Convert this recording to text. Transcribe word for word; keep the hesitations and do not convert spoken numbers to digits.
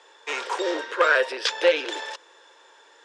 Cool prizes daily.